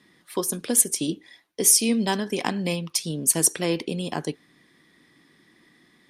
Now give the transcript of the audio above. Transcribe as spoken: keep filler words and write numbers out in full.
For simplicity, assume none of the unnamed teams has played any other